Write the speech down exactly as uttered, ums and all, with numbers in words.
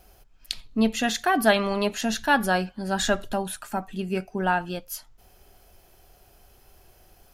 — Nie przeszkadzaj mu, nie przeszkadzaj! — zaszeptał skwapliwie kulawiec.